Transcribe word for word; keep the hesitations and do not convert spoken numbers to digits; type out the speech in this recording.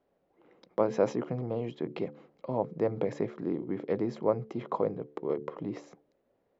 but subsequently managed to get all of them back safely, with at least one thief caught in the police.